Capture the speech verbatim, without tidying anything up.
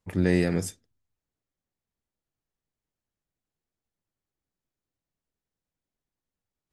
ليا مثلا.